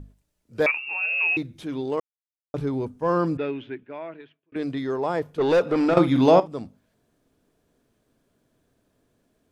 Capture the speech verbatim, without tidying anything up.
that you need to learn how to affirm those that God has put into your life, to let them know you love them.